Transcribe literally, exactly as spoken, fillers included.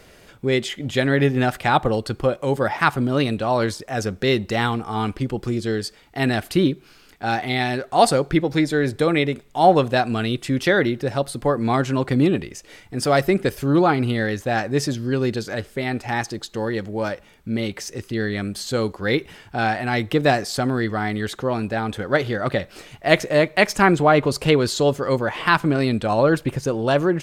which generated enough capital to put over half a million dollars as a bid down on People Pleasers N F T. Uh, and also, People Pleaser is donating all of that money to charity to help support marginal communities. And so I think the through line here is that this is really just a fantastic story of what makes Ethereum so great. Uh, and I give that summary, Ryan, you're scrolling down to it right here. Okay, X, X, X times Y equals K was sold for over half a million dollars because it leveraged